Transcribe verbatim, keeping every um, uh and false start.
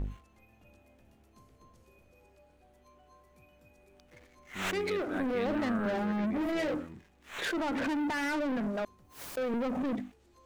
是我感觉出到穿搭的冷了，有一个会